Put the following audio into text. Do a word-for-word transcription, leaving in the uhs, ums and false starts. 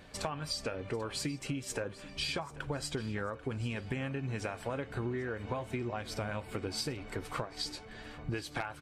Thomas Studd, or C T Studd, shocked Western Europe when he abandoned his athletic career and wealthy lifestyle for the sake of Christ. This path